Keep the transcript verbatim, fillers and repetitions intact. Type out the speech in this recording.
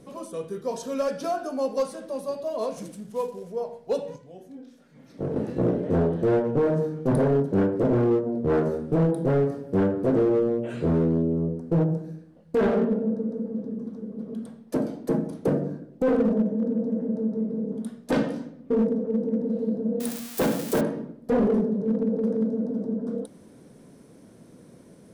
Oh, ça t'écorcherait la gueule de m'embrasser de temps en temps, hein, juste une fois pour voir. Oh, puis je m'en fous.